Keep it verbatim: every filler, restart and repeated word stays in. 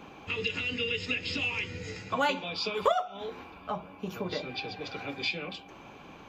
Oh, the handle is left side. Oh, wait. Oh, oh, he called it. Sanchez must have had the shout.